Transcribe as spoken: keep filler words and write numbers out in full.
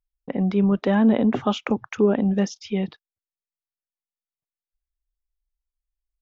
in die moderne Infrastruktur investiert.